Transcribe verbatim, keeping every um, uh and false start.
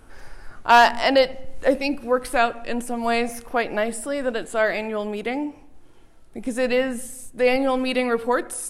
Uh, and it, I think, works out in some ways quite nicely that it's our annual meeting, because it is the annual meeting reports